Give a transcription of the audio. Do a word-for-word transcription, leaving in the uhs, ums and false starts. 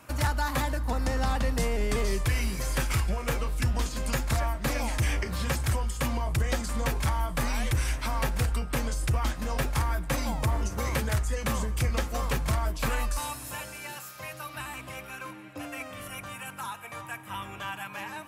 ज्यादा हेड खोले लाडले one of the few ones that describe me. It just comes through my veins, no I V. How I woke up in the spot, no I D. Bottles waiting at tables and can't afford to buy drinks.